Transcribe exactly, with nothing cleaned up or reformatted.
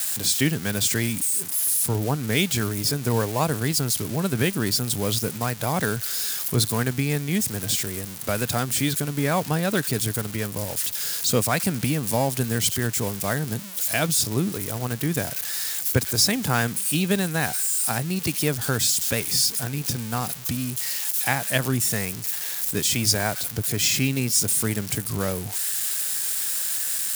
the student ministry for one major reason. There were a lot of reasons, but one of the big reasons was that my daughter was going to be in youth ministry, and by the time she's going to be out, my other kids are going to be involved. So if I can be involved in their spiritual environment, absolutely, I want to do that. But at the same time, even in that, I need to give her space. I need to not be at everything that she's at, because she needs the freedom to grow.